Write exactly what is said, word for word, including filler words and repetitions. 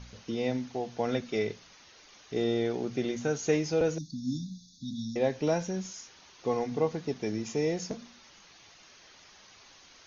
tiempo, ponle que eh, utilizas seis horas de tu día para ir a clases con un profe que te dice eso.